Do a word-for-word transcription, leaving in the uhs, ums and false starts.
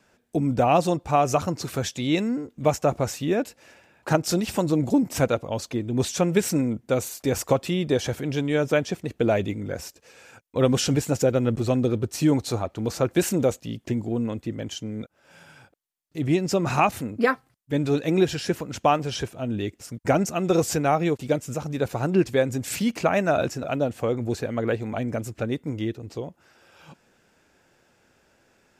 Um da so ein paar Sachen zu verstehen, was da passiert, kannst du nicht von so einem Grund-Setup ausgehen. Du musst schon wissen, dass der Scotty, der Chefingenieur, sein Schiff nicht beleidigen lässt. Oder musst schon wissen, dass er da eine besondere Beziehung zu hat. Du musst halt wissen, dass die Klingonen und die Menschen, wie in so einem Hafen, ja. Wenn du ein englisches Schiff und ein spanisches Schiff anlegst, ein ganz anderes Szenario. Die ganzen Sachen, die da verhandelt werden, sind viel kleiner als in anderen Folgen, wo es ja immer gleich um einen ganzen Planeten geht und so.